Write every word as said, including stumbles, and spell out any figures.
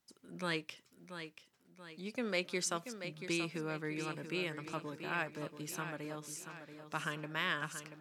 like, like, like you can make yourself can make be yourself whoever you want to be in the public eye, but be somebody else behind a mask.